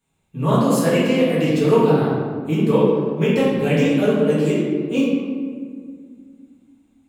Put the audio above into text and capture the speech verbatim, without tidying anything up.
ᱱᱚᱶᱟ ᱫᱚ ᱥᱟᱹᱨᱤᱜᱮ ᱟᱹᱰᱤ ᱡᱚᱨᱚᱠ ᱟᱱᱟᱜ ! ᱤᱧ ᱫᱚ ᱢᱤᱫᱴᱟᱝ ᱜᱟᱹᱰᱤ ᱟᱹᱨᱩᱵ ᱞᱟᱹᱜᱤᱫ ᱤᱧ